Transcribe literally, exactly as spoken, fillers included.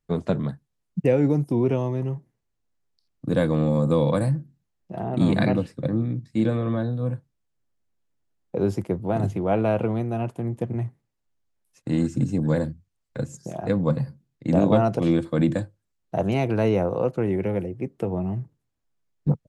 Contar más. Ya voy con tu dura más o menos. Dura como dos horas Ah, y algo, normal. si igual, sí, lo normal dura. Entonces que bueno, si igual la recomiendan harto en internet. Sí, sí, sí, es buena. Es, es Ya, buena. ¿Y ya, tú cuál bueno, es tu tal. película favorita? La mía Gladiador, pero yo creo que la he visto, po, ¿no?